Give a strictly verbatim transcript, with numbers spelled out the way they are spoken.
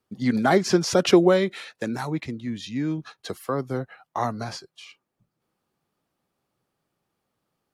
unites in such a way that now we can use you to further our message.